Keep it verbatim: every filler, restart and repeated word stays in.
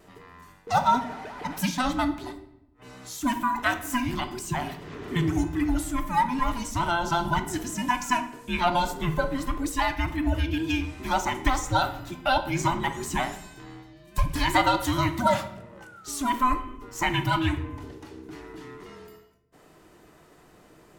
Ah, un petit changement de plan. Soifeux attire la poussière. Le nouveau plumeau soifeux améliore les sols dans un endroit difficile d'accès. Il ramasse deux fois plus de poussière qu'un plumeau régulier grâce à Tesla qui emprisonne la poussière. T'es très aventureux, toi! Soifeux, ça nettoie mieux.